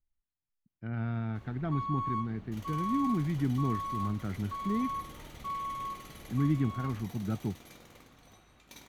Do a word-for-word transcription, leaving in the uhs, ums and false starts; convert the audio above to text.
Когда мы смотрим на это интервью, мы видим множество монтажных склеек, мы видим хорошую подготовку